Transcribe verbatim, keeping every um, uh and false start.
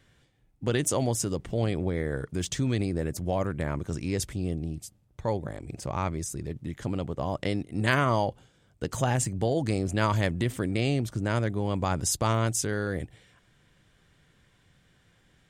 But it's almost to the point where there's too many that it's watered down because E S P N needs programming. So obviously they're, they're coming up with all. And now the classic bowl games now have different names because now they're going by the sponsor. And